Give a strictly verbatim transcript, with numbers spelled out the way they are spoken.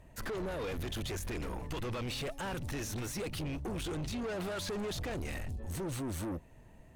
Doskonałe wyczucie stylu. Podoba mi się artyzm, z jakim urządziła wasze mieszkanie. w w w